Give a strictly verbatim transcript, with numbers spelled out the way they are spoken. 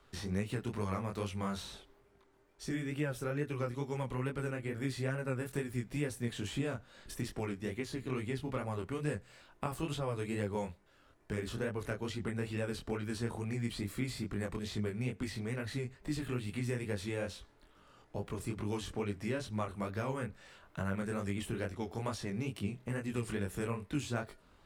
Συνέχεια του προγράμματός μας. Στη Δυτική Αυστραλία, το Εργατικό Κόμμα προβλέπεται να κερδίσει άνετα δεύτερη θητεία στην εξουσία στις πολιτιακές εκλογές που πραγματοποιούνται αυτό το Σαββατοκύριακο. Περισσότεροι από επτακόσιες πενήντα χιλιάδες πολίτες έχουν ήδη ψηφίσει πριν από τη σημερινή επίσημη έναρξη της εκλογικής διαδικασίας. Ο Πρωθυπουργός της Πολιτείας, Μαρκ Μαγκάουεν, αναμένεται να οδηγήσει το Εργατικό Κόμμα σε νίκη εναντί των φιλελευθέρων του Ζακ